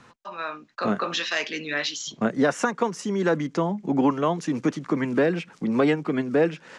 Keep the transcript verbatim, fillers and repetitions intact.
Comme, ouais. comme je fais avec les nuages ici. Ouais. Il y a cinquante-six mille habitants au Groenland, c'est une petite commune belge, ou une moyenne commune belge,